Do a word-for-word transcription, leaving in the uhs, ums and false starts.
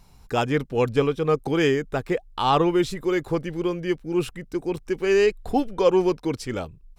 কাজের পর্যালোচনা করে তাকে আরও বেশি করে ক্ষতিপূরণ দিয়ে পুরস্কৃত করতে পেরে খুব গর্ববোধ করছিলাম।